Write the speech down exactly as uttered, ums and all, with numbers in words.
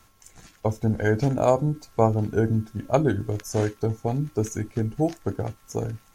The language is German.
Auf dem Elternabend waren irgendwie alle überzeugt davon, dass ihr Kind hochbegabt sei.